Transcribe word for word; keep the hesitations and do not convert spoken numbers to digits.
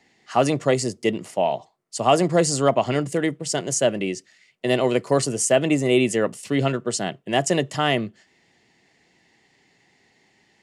housing prices didn't fall. So housing prices were up one hundred thirty percent in the seventies. And then over the course of the seventies and eighties, they're up three hundred percent. And that's in a time